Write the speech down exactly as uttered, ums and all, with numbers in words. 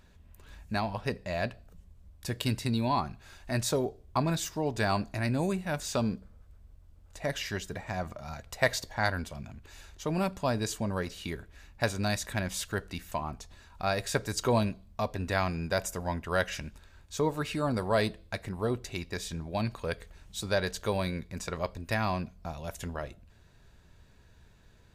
Now I'll hit add to continue on. And so I'm going to scroll down, and I know we have some textures that have uh, text patterns on them. So I'm going to apply this one right here. It has a nice kind of scripty font, uh, except it's going up and down, and that's the wrong direction. So over here on the right, I can rotate this in one click so that it's going, instead of up and down, uh, left and right.